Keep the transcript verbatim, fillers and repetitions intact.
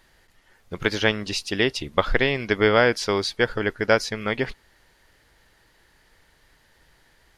На протяжении десятилетий Бахрейн добивается успеха в ликвидации многих